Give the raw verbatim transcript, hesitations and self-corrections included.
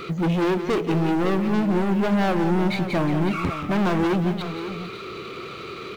zihetse imibavu n'izahabu nyinshi cyane n'amabuye y'igiciro